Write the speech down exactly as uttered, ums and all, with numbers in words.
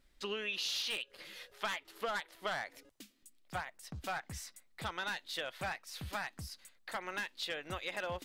Absolutely shit. Fact, fact, fact. Facts, facts. Coming at you. Facts, facts. Coming at you. Knock your head off.